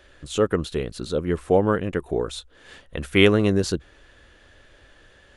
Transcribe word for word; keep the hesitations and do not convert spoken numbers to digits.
circumstances of your former intercourse, and failing in this